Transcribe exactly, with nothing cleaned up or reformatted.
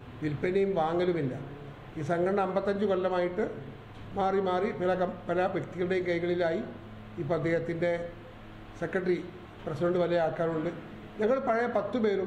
വിൽപ്പനയും വാങ്ങലുമില്ല. ഈ സംഘടന അമ്പത്തഞ്ച് കൊല്ലമായിട്ട് മാറി മാറി പല പല വ്യക്തികളുടെയും കൈകളിലായി. ഇപ്പോൾ അദ്ദേഹത്തിൻ്റെ സെക്രട്ടറി പ്രസിഡന്റ് വലിയ ആൾക്കാരുണ്ട്. ഞങ്ങൾ പഴയ പത്ത് പേരും